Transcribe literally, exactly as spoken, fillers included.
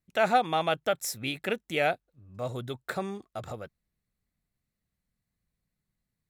अतः मम तत् स्वीकृत्य बहु दुःखम् अभवत्।